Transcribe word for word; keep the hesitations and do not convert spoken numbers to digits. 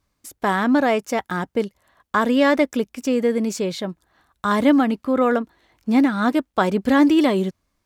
Spammer അയച്ച ആപ്പിൽ അറിയാതെ ക്ലിക്ക് ചെയ്തതിന് ശേഷം അരമണിക്കൂറോളം ഞാൻ ആകെ പരിഭ്രാന്തിയിലായിരുന്നു.